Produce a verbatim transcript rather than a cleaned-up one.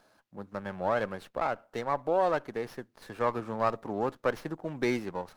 muito na memória, mas tipo, ah, tem uma bola que daí você, você joga de um lado pro outro, parecido com um beisebol,